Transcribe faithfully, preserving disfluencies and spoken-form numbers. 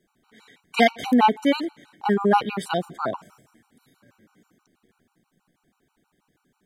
Get connected and let yourself grow.